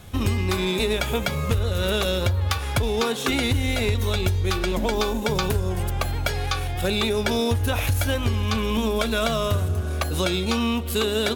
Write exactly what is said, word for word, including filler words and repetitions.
يحبه وشي ظل بالعمر خلي يموت احسن ولا ظل ينتظر